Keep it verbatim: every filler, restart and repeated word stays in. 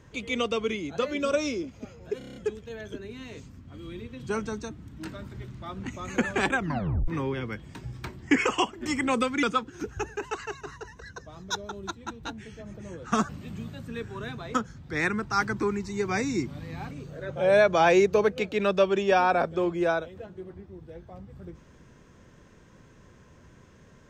किकिनो दबरी दबी नो रही। जूते वैसे नहीं है अभी वही नहीं थे। चल चल चल नो हो गया भाई किकिनो दबरी सब पाम में होनी चाहिए जूते में क्या मतलब है ये जूते स्लिप हो रहे हैं भाई। पैर में ताकत होनी चाहिए भाई। अरे यार अरे भाई तो भाई किकिनो दबरी यार हद होगी यार।